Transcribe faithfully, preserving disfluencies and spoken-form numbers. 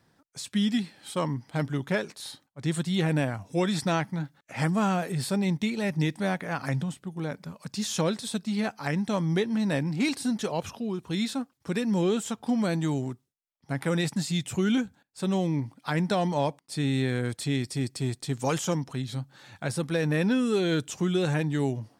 Speedy, som han blev kaldt, og det er fordi, han er hurtigsnakkende. Han var sådan en del af et netværk af ejendomsspekulanter, og de solgte så de her ejendomme mellem hinanden hele tiden til opskruede priser. På den måde, så kunne man jo, man kan jo næsten sige, trylle sådan nogle ejendomme op til, til, til, til, til voldsomme priser. Altså blandt andet øh, tryllede han jo